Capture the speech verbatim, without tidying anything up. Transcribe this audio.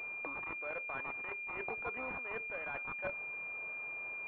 पृथ्वी पर पानी से तो कभी उसमें तैराकी कर